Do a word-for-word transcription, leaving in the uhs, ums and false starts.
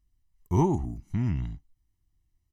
Oh, hmm.